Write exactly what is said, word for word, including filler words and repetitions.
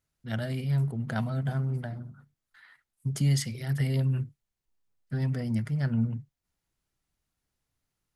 Ở đây em cũng cảm ơn anh đã chia sẻ thêm cho em về những cái ngành